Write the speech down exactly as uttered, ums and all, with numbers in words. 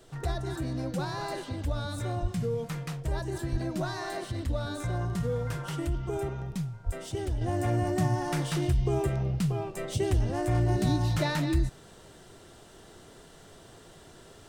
That is really why she wants to do. That is really why she wants to do. She boop, she la la la la, she boop, boop, she la la la la. Each time you